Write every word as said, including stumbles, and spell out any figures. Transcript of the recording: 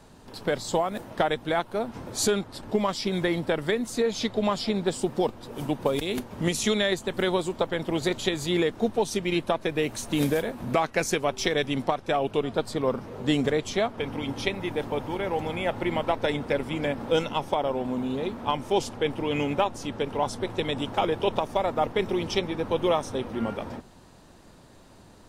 Persoane care pleacă sunt cu mașini de intervenție și cu mașini de suport după ei. Misiunea este prevăzută pentru zece zile cu posibilitate de extindere, dacă se va cere din partea autorităților din Grecia. Pentru incendii de pădure, România prima dată intervine în afara României. Am fost pentru inundații, pentru aspecte medicale, tot afară, dar pentru incendii de pădure asta e prima dată.